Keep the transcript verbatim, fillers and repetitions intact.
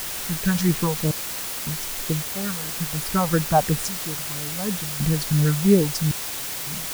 The country full of informers have discovered that the secret of our legend has been revealed to me.